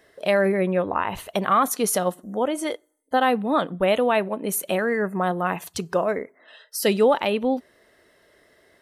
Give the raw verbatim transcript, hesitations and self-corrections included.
area in your life and ask yourself, what is it that I want? Where do I want this area of my life to go? So you're able